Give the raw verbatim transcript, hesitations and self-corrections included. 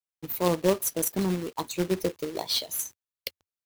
and for books was commonly attributed to Lucius.